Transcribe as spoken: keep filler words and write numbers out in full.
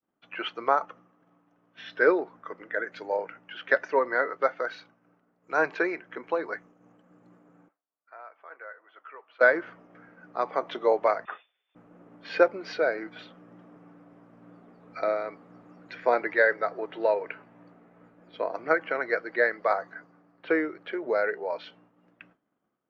Just the map. Still couldn't get it to load. Just kept throwing me out of F S nineteen completely. I found out it was a corrupt save. I've had to go back seven saves um, to find a game that would load. So I'm now trying to get the game back to, to where it was.